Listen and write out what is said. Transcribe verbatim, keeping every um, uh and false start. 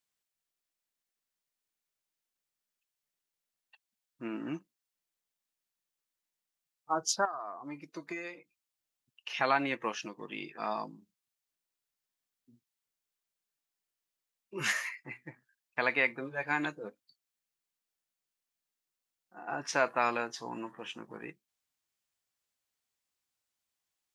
হুম। আচ্ছা, আমি কি তোকে খেলা নিয়ে প্রশ্ন করি। আম খেলা কি একদমই দেখা হয় না তোর? আচ্ছা, তাহলে হচ্ছে অন্য প্রশ্ন করি।